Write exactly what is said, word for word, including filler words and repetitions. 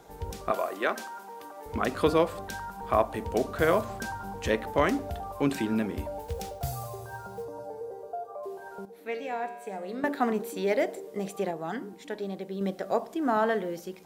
Avaya, Microsoft, H P ProCurve, Checkpoint und vielen mehr. Auf welche Art Sie auch immer kommunizieren, NextEra One steht Ihnen dabei mit der optimalen Lösung